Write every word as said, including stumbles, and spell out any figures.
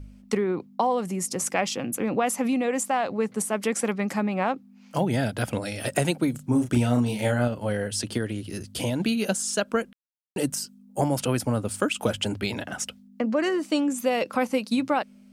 through all of these discussions. I mean, Wes, have you noticed that with the subjects that have been coming up? Oh, yeah, definitely. I, I think we've moved beyond the era where security can be a separate. It's almost always one of the first questions being asked. And what are the things that, Karthik, you brought